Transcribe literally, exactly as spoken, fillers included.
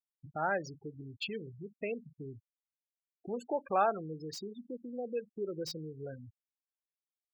mentais e cognitivos o tempo todo. Como ficou claro no exercício que eu fiz na abertura dessa newsletter.